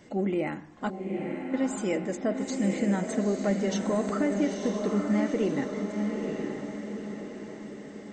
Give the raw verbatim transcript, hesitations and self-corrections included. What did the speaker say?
Гулия. Россия достаточную финансовую поддержку Абхазии в столь трудное время.